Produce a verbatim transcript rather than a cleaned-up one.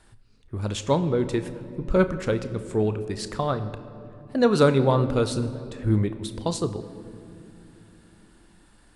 who had a strong motive for perpetrating a fraud of this kind, and there was only one person to whom it was possible.